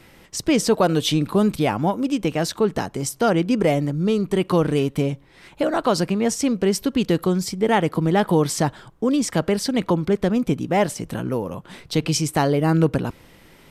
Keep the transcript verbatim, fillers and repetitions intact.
Spesso quando ci incontriamo mi dite che ascoltate storie di brand mentre correte. È una cosa che mi ha sempre stupito, è considerare come la corsa unisca persone completamente diverse tra loro. C'è chi si sta allenando per la